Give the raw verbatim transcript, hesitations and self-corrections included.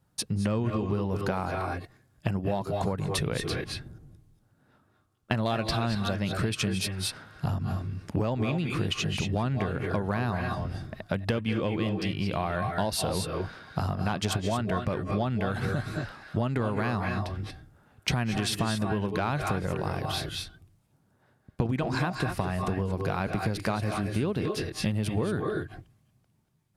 know the will of God and walk according to it. And a lot of times, I think Christians, um, well-meaning Christians, wander around, uh, W O N D E R also, um, not just wonder, but wonder, wander around, trying to just find the will of God for their lives. But we don't have to find the will of God because God has revealed it in His Word.